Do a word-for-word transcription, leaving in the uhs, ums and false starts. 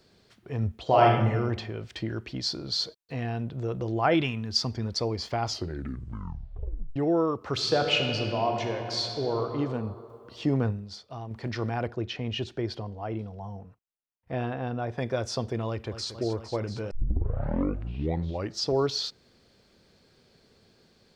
implied narrative to your pieces. And the, the lighting is something that's always fascinated me. Your perceptions of objects or even humans um, can dramatically change just based on lighting alone. And, and I think that's something I like to explore quite a bit. One light source.